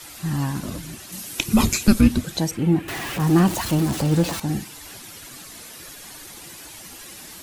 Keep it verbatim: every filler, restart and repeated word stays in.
бодлоо байдаг учраас энэ наад захын одоо эрүүл ахуйн